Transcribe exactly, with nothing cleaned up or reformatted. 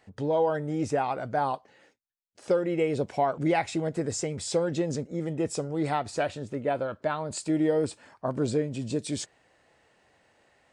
blow our knees out about thirty days apart. We actually went to the same surgeons and even did some rehab sessions together at Balance Studios, our Brazilian Jiu-Jitsu.